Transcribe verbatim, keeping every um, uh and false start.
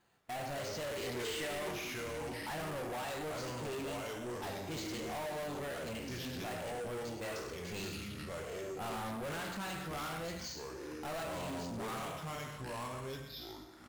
As I said in the show, I don't know why it works occasionally. I pissed it all over, and it seems like it works best occasionally. Um, when I'm tying chironomids, I like to use mono.